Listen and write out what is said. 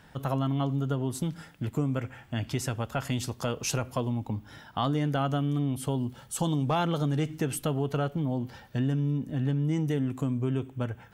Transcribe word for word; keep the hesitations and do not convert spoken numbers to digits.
Тағаланың алдында да болсын, үлкен бір кесапатқа, қиыншылыққа ұшырап қалу мүмкін. Ал енді адамның сол соның барлығын реттеп ұстап отыратын ол ілім, ілімнен де үлкен бөлек бір